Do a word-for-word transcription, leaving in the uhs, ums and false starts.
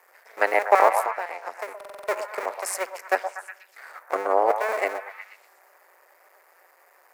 Men jeg ba for deg at du ikke måtte svikte. Og når du en